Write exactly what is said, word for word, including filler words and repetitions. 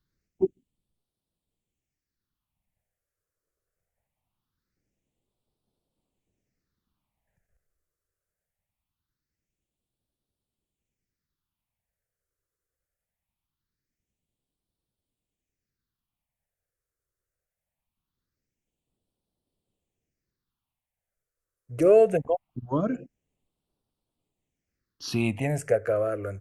Yo de no humor, sí, tienes que acabarlo.